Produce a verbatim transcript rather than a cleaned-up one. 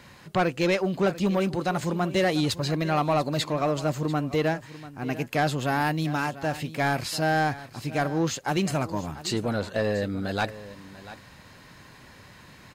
perquè bé, un col·lectiu molt important a Formentera i especialment a la Mola com és Colgadors de Formentera, en aquest cas us ha animat a ficar-se, a ficar-vos a dins de la cova. Sí, bueno, eh, l'acte